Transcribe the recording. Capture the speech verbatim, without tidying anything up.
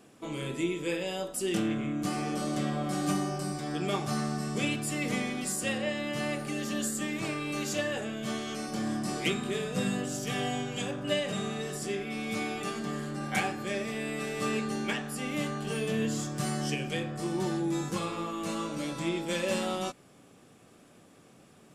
Me divertir. Tout le monde. Oui, tu sais que je suis jeune et que j'aime le plaisir. Avec ma petite cruche, je vais pouvoir me divertir.